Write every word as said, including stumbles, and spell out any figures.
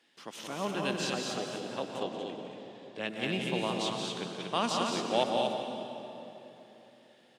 profound and insightful and helpful than any philosopher could possibly offer.